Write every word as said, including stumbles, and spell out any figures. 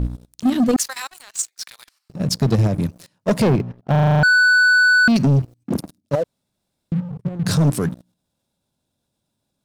Yeah, thanks for having us. Thanks, Kelly. Yeah, it's good to have you. Okay. Uh, Comfort.